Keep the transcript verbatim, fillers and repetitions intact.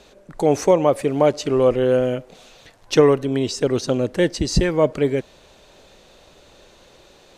Conform afirmațiilor celor din Ministerul Sănătății, se va pregăti